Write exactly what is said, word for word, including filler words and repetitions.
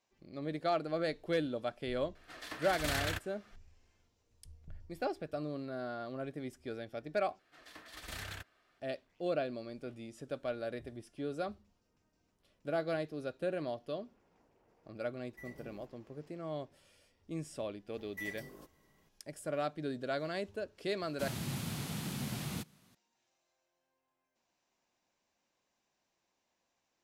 Non mi ricordo, vabbè, quello Vacheo. Dragonite. Mi stavo aspettando un, una rete vischiosa, infatti, però è ora il momento di setupare la rete vischiosa. Dragonite usa terremoto. Un Dragonite con terremoto un pochettino insolito, devo dire. Extra rapido di Dragonite che manderà...